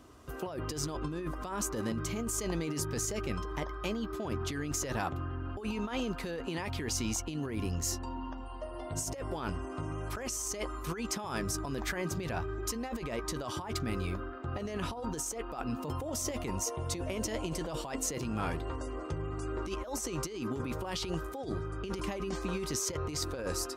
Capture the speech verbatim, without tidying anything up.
Float does not move faster than ten centimeters per second at any point during setup, or you may incur inaccuracies in readings. Step one. Press Set three times on the transmitter to navigate to the height menu, and then hold the Set button for four seconds to enter into the height setting mode. The L C D will be flashing full, indicating for you to set this first.